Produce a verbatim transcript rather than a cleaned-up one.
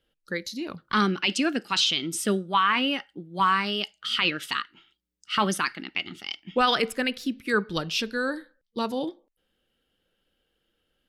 great to do. Um, I do have a question. So why, why higher fat? How is that going to benefit? Well, it's going to keep your blood sugar level